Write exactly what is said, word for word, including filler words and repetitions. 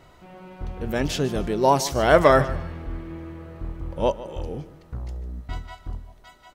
Eventually they'll be lost forever. Uh-oh.